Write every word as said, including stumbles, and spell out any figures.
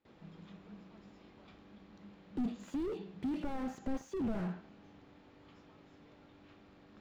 Идти, Пипа, спасибо.